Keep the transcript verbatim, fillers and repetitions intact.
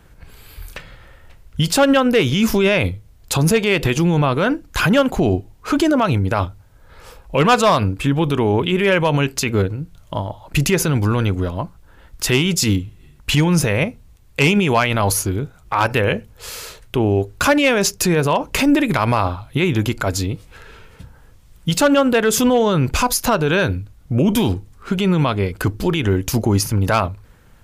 이천 년대 이후에 전 세계의 대중음악은 단연코 흑인 음악입니다. 얼마 전 빌보드로 일 위 앨범을 찍은 어, 비티에스는 물론이고요. 제이지, 비욘세, 에이미 와인하우스, 아델, 또 카니에 웨스트에서 켄드릭 라마에 이르기까지 이천 년대를 수놓은 팝스타들은 모두 흑인 음악에 그 뿌리를 두고 있습니다.